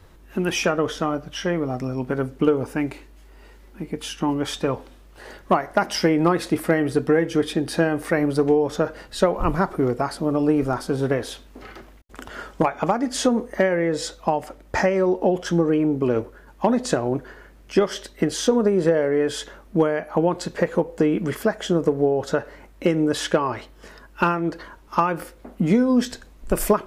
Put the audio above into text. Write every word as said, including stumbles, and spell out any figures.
And the shadow side of the tree, we'll add a little bit of blue, I think, make it stronger still. Right, that tree nicely frames the bridge, which in turn frames the water, so I'm happy with that. I'm going to leave that as it is. Right, I've added some areas of pale ultramarine blue on its own, just in some of these areas where I want to pick up the reflection of the water in the sky. And I've used the flat